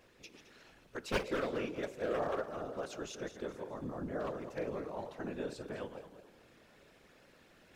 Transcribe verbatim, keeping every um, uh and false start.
particularly if there are uh, less restrictive or more narrowly tailored alternatives available.